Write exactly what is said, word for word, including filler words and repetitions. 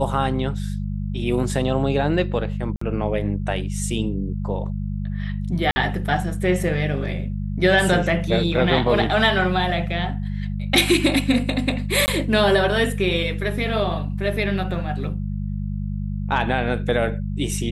dos años y un señor muy grande, por ejemplo, noventa y cinco. Ya, te pasaste de severo, güey. Yo Sí, dándote sí, creo, aquí creo que un una, una, poquito. una normal acá. No, la verdad es que prefiero, prefiero no tomarlo. Ah, no, no, pero ¿y si